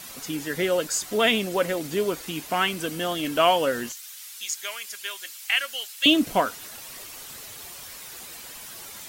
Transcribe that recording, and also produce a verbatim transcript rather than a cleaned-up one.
teaser. He'll explain what he'll do if he finds a million dollars. He's going to build an edible theme park.